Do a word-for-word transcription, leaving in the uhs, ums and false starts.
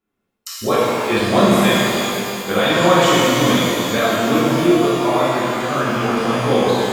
What is one thing that I know I should be doing that would yield a positive return towards my goals?